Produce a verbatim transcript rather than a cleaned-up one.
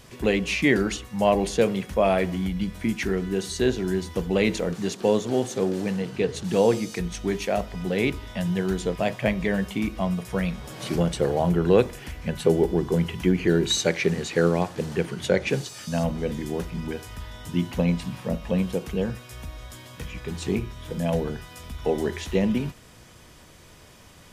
blade shears. Model seventy-five, the unique feature of this scissor is the blades are disposable, so when it gets dull you can switch out the blade, and there is a lifetime guarantee on the frame. She wants a longer look, and so what we're going to do here is section his hair off in different sections. Now I'm going to be working with the planes and front planes up there, as you can see. So now we're overextending.